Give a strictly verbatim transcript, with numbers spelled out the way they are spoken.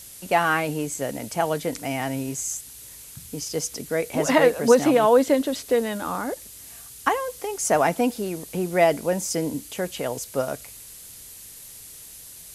guy. He's an intelligent man. He's he's just a great, has a great personality. Was he always interested in art? I don't think so. I think he, he read Winston Churchill's book,